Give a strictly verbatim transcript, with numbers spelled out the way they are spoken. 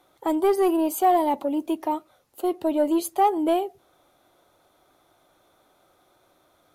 Antes de ingresar a la política, fue periodista de